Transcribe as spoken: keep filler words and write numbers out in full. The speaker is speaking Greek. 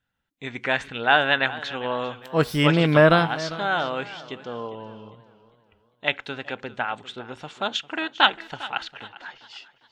Ειδικά στην Ελλάδα δεν έχουμε, ξέρω εγώ. Όχι, είναι η μέρα. Πάσχα, όχι και το έκτο δεκαπέντε Αύγουστο δεν θα φας κρεατάκι. Θα φας κρεατάκι.